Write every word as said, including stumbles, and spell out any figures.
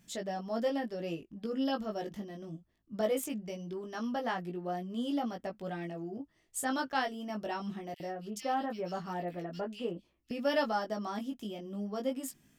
ವಂಶದ ಮೊದಲ ದೊರೆ ದುರ್ಲಭವರ್ಧನನು ಬರೆಸಿದ್ದೆಂದು ನಂಬಲಾಗಿರುವ ನೀಲಮತ ಪುರಾಣವು ಸಮಕಾಲೀನ ಬ್ರಾಹ್ಮಣರ ವಿಚಾರ ವ್ಯವಹಾರಗಳ ಬಗ್ಗೆ ವಿವರವಾದ ಮಾಹಿತಿಯನ್ನು ಒದಗಿಸುತ್ತದೆ.